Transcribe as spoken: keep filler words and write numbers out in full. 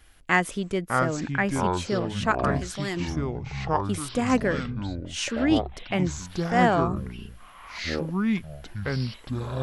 As he did so, an icy chill shot through his limbs. He staggered, shrieked, and fell. Shrieked and